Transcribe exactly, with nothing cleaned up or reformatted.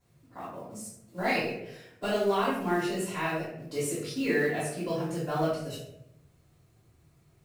problems. Right. But a lot of marshes have disappeared as people have developed the